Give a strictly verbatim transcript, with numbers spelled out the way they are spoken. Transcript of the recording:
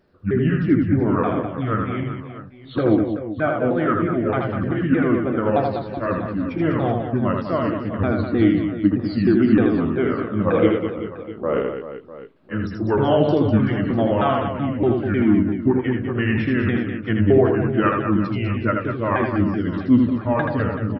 Your YouTube viewer up, you know what I mean? So not only are people watching the videos, but they're also subscribing to your channel through my site because they, they can see your videos up there. You know, right, right, right. And so we're also doing it to allow people to put information in more in-depth routines that is obviously exclusive content